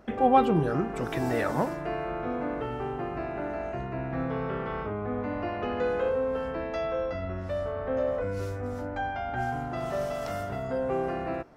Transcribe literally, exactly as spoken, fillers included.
뽑아주면 좋겠네요.